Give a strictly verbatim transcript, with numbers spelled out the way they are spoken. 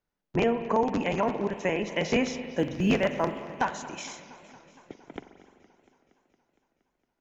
Mail Koby en Jan oer it feest en sis: it wie wer fantastysk.